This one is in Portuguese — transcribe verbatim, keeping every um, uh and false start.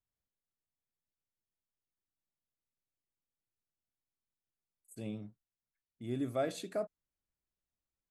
Sim. E ele vai esticar